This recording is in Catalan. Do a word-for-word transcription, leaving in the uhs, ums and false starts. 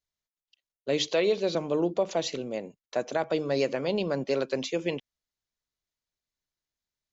La història es desenvolupa fàcilment, t'atrapa immediatament i manté l'atenció fins al final.